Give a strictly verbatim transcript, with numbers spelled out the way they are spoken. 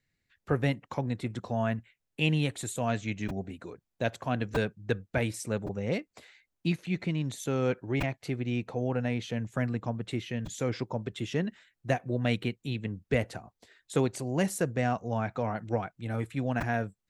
prevent cognitive decline. Any exercise you do will be good. That's kind of the, the base level there. If you can insert reactivity, coordination, friendly competition, social competition, that will make it even better. So it's less about like, all right, right, you know, if you want to have